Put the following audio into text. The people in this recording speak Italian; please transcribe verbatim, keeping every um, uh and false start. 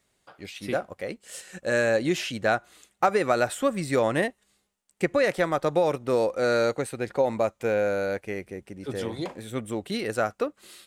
Yoshida, sì. ok. Uh, Yoshida aveva la sua visione, che poi ha chiamato a bordo uh, questo del combat uh, che, che, che dite Suzuki. Suzuki, esatto.